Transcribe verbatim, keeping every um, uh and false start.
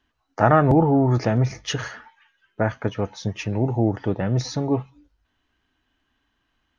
Дараа нь үр хүүрэл амилчих байх гэж бодсон чинь үр хүүрлүүд амилсангүй.